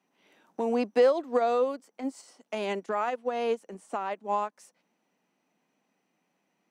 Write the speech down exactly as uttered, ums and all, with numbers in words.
When we build roads and, and driveways and sidewalks,